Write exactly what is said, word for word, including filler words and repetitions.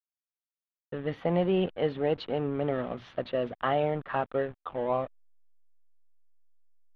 The vicinity is rich in minerals such as iron, copper, coral,